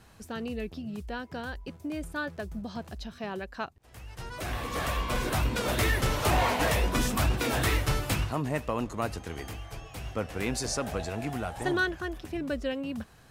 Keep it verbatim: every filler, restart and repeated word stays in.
पाकिस्तानी लड़की गीता का इतने साल तक बहुत अच्छा ख्याल रखा। हम हैं पवन कुमार चतुर्वेदी, पर प्रेम से सब बजरंगी बुलाते हैं। सलमान खान की फिल्म बजरंगी